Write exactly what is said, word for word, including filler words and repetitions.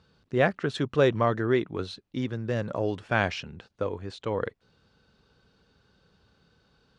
The actress who played Marguerite was even then old-fashioned, though historic.